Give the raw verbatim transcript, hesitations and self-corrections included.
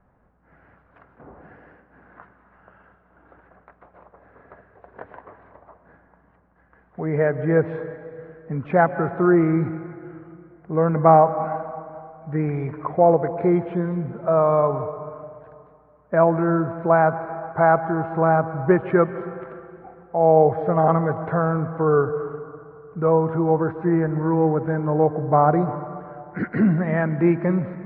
We have just, in chapter three, learned about the qualifications of elders, slash pastors, slash bishops, all synonymous terms for those who oversee and rule within the local body, and deacons.